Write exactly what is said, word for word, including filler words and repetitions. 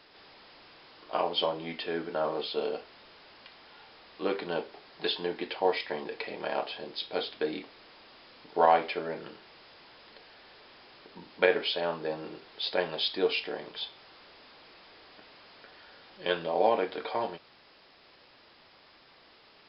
I was on YouTube and I was uh, looking up this new guitar string that came out, and it's supposed to be brighter and better sound than stainless steel strings. And a lot of the comments